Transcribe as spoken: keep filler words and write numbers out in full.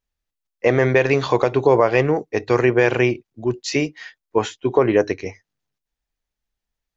Hemen berdin jokatuko bagenu etorri berri gutxi poztuko lirateke.